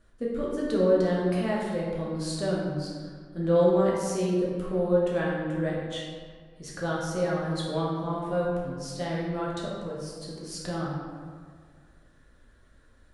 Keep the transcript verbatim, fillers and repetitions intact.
They put the door down carefully upon the stones, and all might see the poor drowned wretch, his glassy eyes one half open, staring right upwards to the sky.